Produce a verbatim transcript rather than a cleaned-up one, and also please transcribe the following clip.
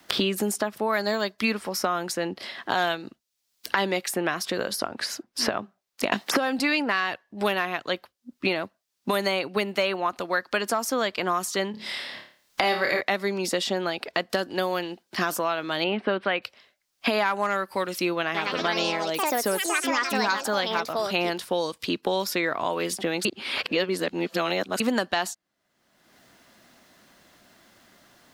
keys and stuff for, and they're like beautiful songs, and um, I mix and master those songs. So yeah, so I'm doing that when I have like, you know, when they when they want the work, but it's also like in Austin, every every musician like it does, no one has a lot of money, so it's like, hey, I want to record with you when I have the money, or like, so it's, so it's you have to, you have to, you have to like have a handful of people, so you're always doing, even the best